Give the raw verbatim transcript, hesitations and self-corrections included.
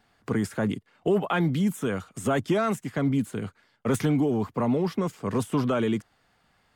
происходить. Об амбициях, заокеанских амбициях рестлинговых промоушенов рассуждали